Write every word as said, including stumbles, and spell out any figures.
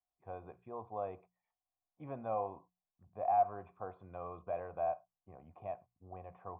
because it feels like even though the average person knows better that, you know, you can't win a trophy